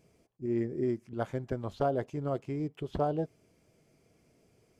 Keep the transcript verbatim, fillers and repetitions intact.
y, y la gente no sale. Aquí no, aquí tú sales